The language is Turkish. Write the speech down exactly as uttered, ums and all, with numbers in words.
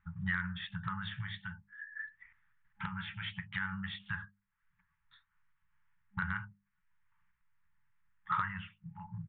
Gelmişti, tanışmıştı. Tanışmıştık, gelmişti. Aha. Hayır,